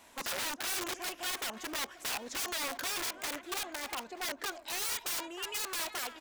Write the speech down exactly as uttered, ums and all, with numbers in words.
สองครึ่งไม่ใช่แค่สองชั่วโมงสองชั่วโมงครึ่งนัดกันเที่ยงมาสองชั่วโมงครึ่งเอ๊ะตอนนี้เนี่ยมาสาย